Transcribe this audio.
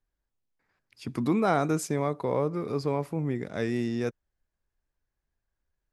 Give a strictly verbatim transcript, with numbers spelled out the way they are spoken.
Tipo, do nada, assim, eu acordo, eu sou uma formiga. Aí